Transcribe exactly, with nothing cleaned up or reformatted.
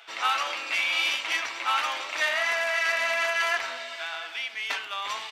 I don't need you, I don't care.